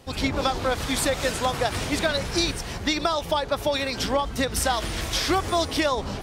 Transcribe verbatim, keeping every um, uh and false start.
We'll keep him up for a few seconds longer. He's going to eat the Malphite before getting dropped himself. Triple kill